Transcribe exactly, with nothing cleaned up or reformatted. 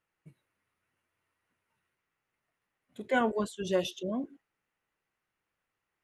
Tu tem alguma sugestão?